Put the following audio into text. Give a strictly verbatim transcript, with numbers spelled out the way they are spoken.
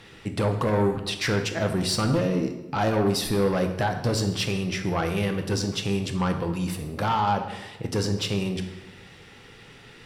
I don't go to church every Sunday. I always feel like that doesn't change who I am. It doesn't change my belief in God. It doesn't change